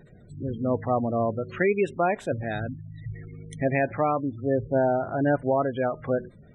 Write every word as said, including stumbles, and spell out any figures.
There's no problem at all. But previous bikes I've had have had problems with uh, enough wattage output